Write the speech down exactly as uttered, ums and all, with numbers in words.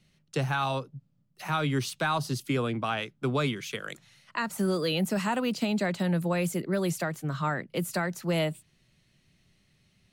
to how how your spouse is feeling by the way you're sharing. Absolutely. And so how do we change our tone of voice? It really starts in the heart. It starts with